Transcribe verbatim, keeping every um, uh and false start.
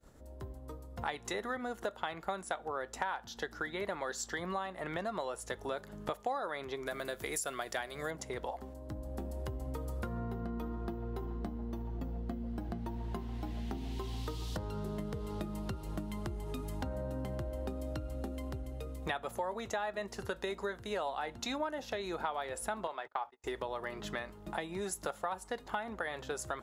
I did remove the pine cones that were attached to create a more streamlined and minimalistic look before arranging them in a vase on my dining room table. Now before we dive into the big reveal, I do want to show you how I assemble my coffee table arrangement. I used the frosted pine branches from